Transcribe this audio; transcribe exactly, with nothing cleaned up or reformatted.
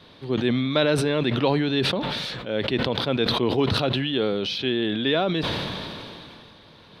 des Malaséens, des Glorieux Défunts, euh, qui est en train d'être retraduit euh, chez Léa, mais